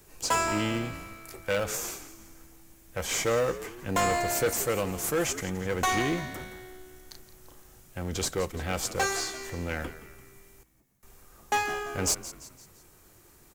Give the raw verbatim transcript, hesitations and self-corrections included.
So E, F, F sharp, and then at the fifth fret on the first string we have a G, and we just go up in half steps from there. And